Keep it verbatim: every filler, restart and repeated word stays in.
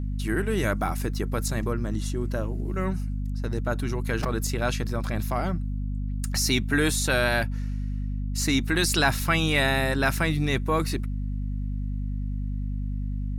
Dieu, là, il y a, ben, en fait, il n'y a pas de symbole malicieux au tarot, là. Ça dépend toujours quel genre de tirage que tu es en train de faire. C'est plus... Euh, c'est plus la fin, euh, la fin d'une époque. C'est